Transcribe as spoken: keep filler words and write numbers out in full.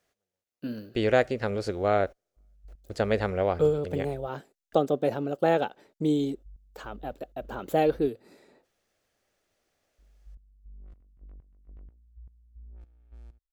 อืมปีแรกที่ทำรู้สึกว่าจะไม่ทำแล้วว่ะเออเป็นไงวะตอนตอนไปทำแรกๆอ่ะมีถามแอบแอบถามแทรกก็คือ